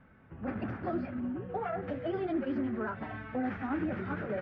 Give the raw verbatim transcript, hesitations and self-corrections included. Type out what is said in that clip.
with explosions, or an alien invasion in Morocco, or a zombie apocalypse.